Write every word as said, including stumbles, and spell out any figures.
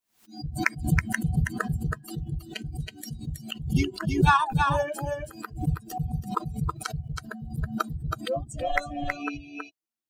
You, you got her. Don't tell me.